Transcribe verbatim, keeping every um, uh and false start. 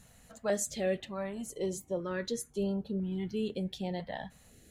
Northwest Territories is the largest Dene community in Canada.